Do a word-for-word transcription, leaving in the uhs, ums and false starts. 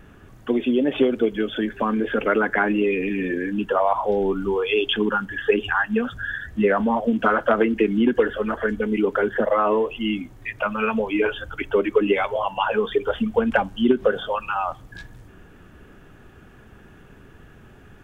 Porque si bien es cierto, yo soy fan de cerrar la calle, eh, mi trabajo lo he hecho durante seis años, llegamos a juntar hasta veinte mil personas frente a mi local cerrado y estando en la movida del centro histórico llegamos a más de doscientas cincuenta mil personas